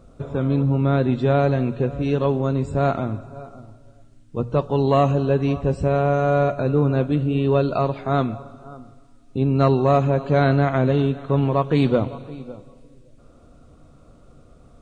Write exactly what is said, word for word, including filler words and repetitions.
منهما رجالا كثيرا ونساء واتقوا الله الذي تساءلون به والأرحام إن الله كان عليكم رقيبا